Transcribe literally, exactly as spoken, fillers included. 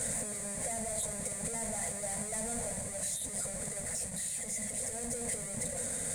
meditaba, contemplaba y hablaba con los hijos de Dios. Es efectivamente que dentro